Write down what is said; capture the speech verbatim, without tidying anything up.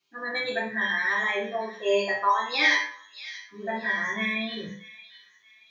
ถ้ามันไม่มีปัญหาอะไรที่โอเคแต่ตอนเนี้ยมีปัญหาไง